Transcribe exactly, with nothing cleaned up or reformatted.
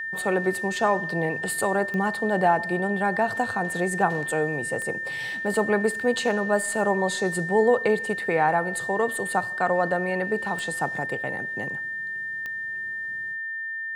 მცველებიც მუშაობდნენ, სწორედ მათ უნდა დაადგინონ, რა გახდა ხანძრის გამოწვევის მიზეზი. მეზობლების თქმით, შენობას, რომელშიც ბოლო ერთი თვე არავინ ცხოვრობს, უსახლკარო ადამიანები თავშესაფრად იყენებდნენ.